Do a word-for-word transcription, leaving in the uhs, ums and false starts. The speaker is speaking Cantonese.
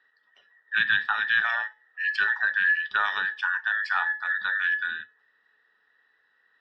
佢哋快啲啦，而且佢哋而家係做緊差等緊你哋。